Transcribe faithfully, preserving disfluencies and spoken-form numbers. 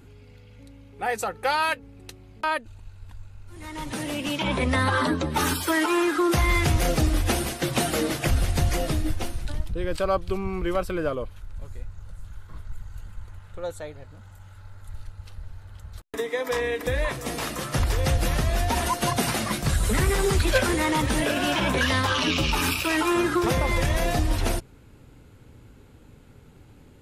Nice shot. Cut. Cut. ठीक है, चलो अब तुम रिवर्स से ले जा लो। ओके, थोड़ा साइड हटना। ठीक है बेटे।